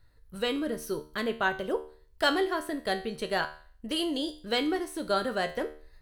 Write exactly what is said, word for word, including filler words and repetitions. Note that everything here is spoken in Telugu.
వెన్మురసు అనే పాటలో కమల్ హాసన్ కనిపించగా, దీన్ని వెన్మరస్సు గౌరవార్థం